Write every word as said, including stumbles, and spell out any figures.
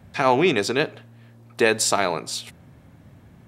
Halloween, isn't it? Dead silence.